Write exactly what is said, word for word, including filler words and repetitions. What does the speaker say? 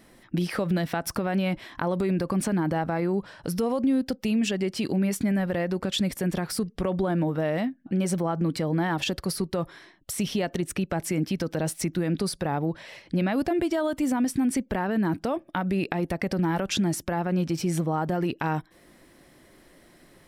Výchovné fackovanie alebo im dokonca nadávajú. Zdôvodňujú to tým, že deti umiestnené v reedukačných centrách sú problémové, nezvládnutelné a všetko sú to psychiatrickí pacienti, to teraz citujem tú správu. Nemajú tam byť ale tí zamestnanci práve na to, aby aj takéto náročné správanie detí zvládali a